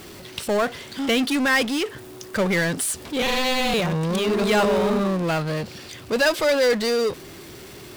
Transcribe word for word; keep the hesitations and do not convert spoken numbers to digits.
Four. Thank you, Maggie. Coherence. Yay! Beautiful. Yep. Love it. Without further ado,